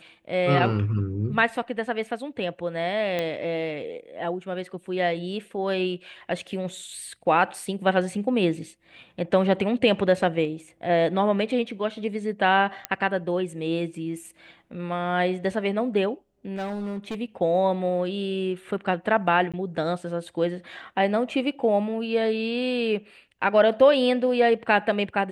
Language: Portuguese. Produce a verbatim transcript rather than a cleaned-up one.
É, a- Uhum. mas só que dessa vez faz um tempo, né? É, a última vez que eu fui aí foi, acho que uns quatro, cinco, vai fazer cinco meses. Então já tem um tempo dessa vez. É, normalmente a gente gosta de visitar a cada dois meses, mas dessa vez não deu. Não, não tive como, e foi por causa do trabalho, mudanças, essas coisas. Aí não tive como, e aí agora eu tô indo, e aí por causa- também por causa